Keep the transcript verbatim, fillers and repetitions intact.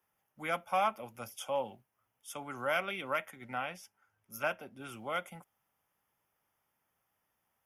We are part of the soul, so we rarely recognize that it is working.